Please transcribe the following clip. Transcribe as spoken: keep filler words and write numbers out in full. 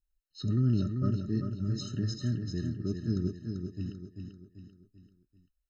solo en la parte más fresca del brote del